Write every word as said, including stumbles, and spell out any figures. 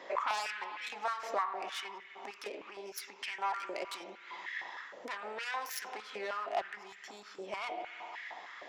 crime and evil flourishing wicked ways we cannot imagine. The male superhero ability he had